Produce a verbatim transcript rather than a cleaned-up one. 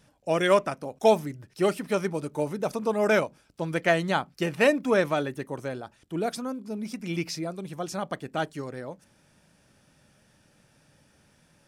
ωραιότατο COVID και όχι οποιοδήποτε COVID, αυτόν τον ωραίο, τον δεκαεννιά. Και δεν του έβαλε και κορδέλα. Τουλάχιστον αν τον είχε τυλίξει, αν τον είχε βάλει σε ένα πακετάκι ωραίο.